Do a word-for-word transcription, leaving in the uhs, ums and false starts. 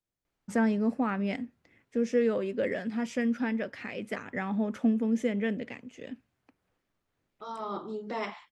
像一个画面，就是有一个人他身穿着铠甲，然后冲锋陷阵的感觉。哦，明白。